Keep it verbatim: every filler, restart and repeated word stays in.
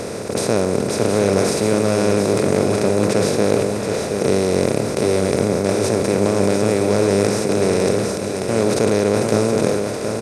se, se relaciona, algo que me gusta mucho hacer, eh, que me, me hace sentir más o menos igual, es leer. Me gusta leer bastante.